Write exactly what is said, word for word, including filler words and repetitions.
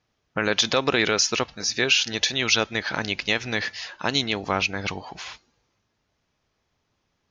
"Lecz dobry i roztropny zwierz nie czynił żadnych ani gniewnych, ani nieuważnych ruchów."